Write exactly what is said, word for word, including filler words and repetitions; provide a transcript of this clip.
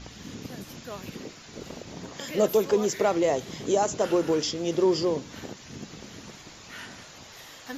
Но только не исправляй. Я с тобой больше не дружу.